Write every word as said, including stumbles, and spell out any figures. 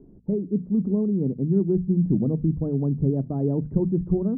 Hey, it's Luke Lonian, and you're listening to one oh three point one K F I L's Coach's Corner